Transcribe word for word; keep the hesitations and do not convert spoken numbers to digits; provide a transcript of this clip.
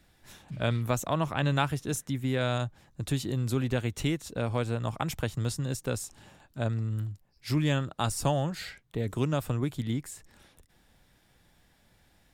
Ähm, was auch noch eine Nachricht ist, die wir natürlich in Solidarität äh, heute noch ansprechen müssen, ist, dass ähm, Julian Assange, der Gründer von WikiLeaks,